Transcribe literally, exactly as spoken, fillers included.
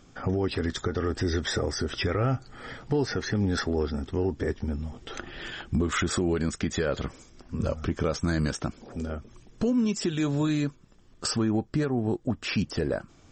В очередь, в которую ты записался вчера, было совсем несложно. Это было пять минут. Бывший Суворинский театр. Да, да, прекрасное место. Да. Помните ли вы своего первого учителя?